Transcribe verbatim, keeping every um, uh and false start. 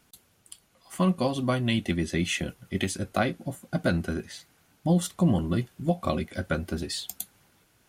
Often caused by nativization, it is a type of epenthesis, most commonly vocalic epenthesis.